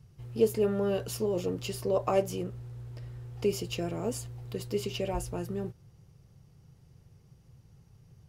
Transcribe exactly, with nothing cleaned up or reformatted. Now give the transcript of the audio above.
Если мы сложим число один тысяча раз, то есть тысяча раз возьмем